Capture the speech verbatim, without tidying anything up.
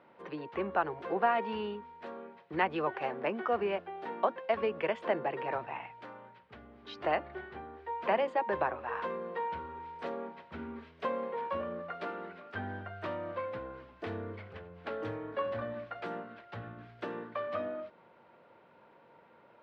Tvý tympanum uvádí Na divokém venkově od Evy Grestenbergerové. Čte Tereza Bebarová.